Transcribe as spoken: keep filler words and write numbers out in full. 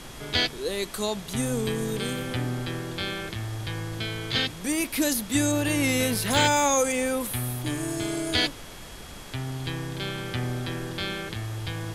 they call beauty, because beauty is how you feel.